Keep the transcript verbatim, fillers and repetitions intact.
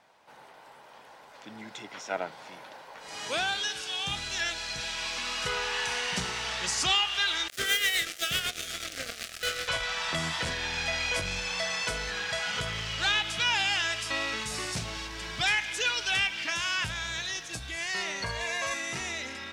Then you take us out on feet. Well, it's something. It's something in dreams I wonder. Right back, back to that college again.